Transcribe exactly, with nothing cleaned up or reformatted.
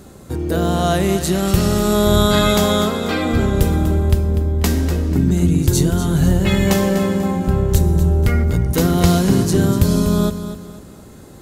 ताए जान मेरी जान है तू, ताए जान।